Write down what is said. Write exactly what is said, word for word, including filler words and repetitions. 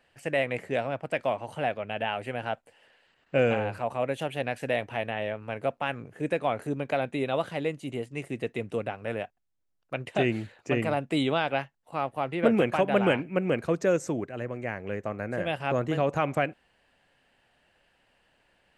แสดงในเครือเขาไงเพราะแต่ก่อนเขาคอลแลบกับนาดาวใช่ไหมครับเอออ่าเขาเขาได้ชอบใช้นักแสดงภายในมันก็ปั้นคือแต่ก่อนคือมันการันตีนะว่าใครเล่น จี ที เอส นี่คือจะเตรียมตัวดังได้เลยอะมันก็ จริง จริงมันการันตีมากนะความความที่แบบจะมันเหมือนเขาปั้นดารามันเหมือนมันเหมือนเขาเจอสูตรอะไรบางอย่างเลยตอนนั้นน่ะใช่ไหมครับตอนที่มันเขาทำแฟน